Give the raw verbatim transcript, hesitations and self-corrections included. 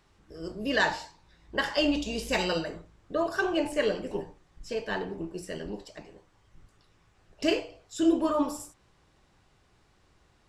village ndax ay nit yu sellal lañ donc xam ngeen sellal gis nga seytaane bëggul kuy sellal mu ci àddina te suñu boroom